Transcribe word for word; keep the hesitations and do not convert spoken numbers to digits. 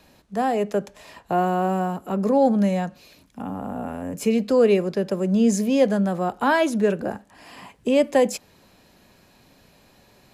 Да, этот э, огромная э, территория вот этого неизведанного айсберга, это